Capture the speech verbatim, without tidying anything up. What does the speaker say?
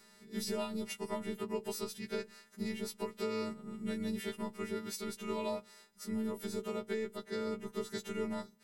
vzdělání a předpokládám, že to bylo poselství té knihy, že sport není všechno, protože vy jste vystudovala, jak jsem měl fyzioterapii, pak doktorské studium na